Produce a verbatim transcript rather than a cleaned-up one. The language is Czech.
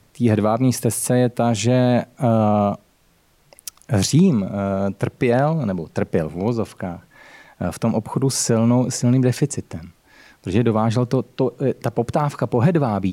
té hedvábní stezce je ta, že Řím trpěl, nebo trpěl v uvozovkách, v tom obchodu silnou, silným deficitem. Protože dovážel to, to, ta poptávka po hedvábí